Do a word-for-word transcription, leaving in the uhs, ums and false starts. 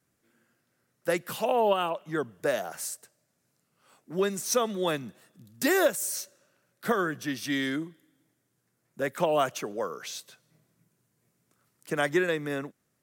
They call out your best. When someone discourages you, they call out your worst. Can I get an amen?